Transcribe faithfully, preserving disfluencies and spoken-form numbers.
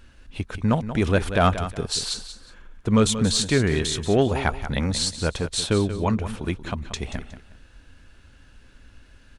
He could not be left out of this, the most mysterious of all the happenings that had so wonderfully come to him.